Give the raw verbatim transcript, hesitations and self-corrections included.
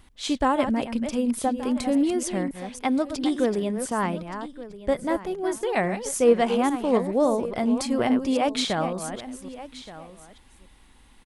She thought it might contain something to amuse her, and looked eagerly inside. But nothing was there, save a handful of wool and two empty eggshells.